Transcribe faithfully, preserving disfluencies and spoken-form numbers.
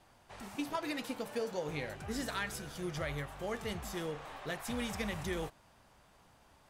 He's probably going to kick a field goal here. This is honestly huge right here. Fourth and two. Let's see what he's going to do.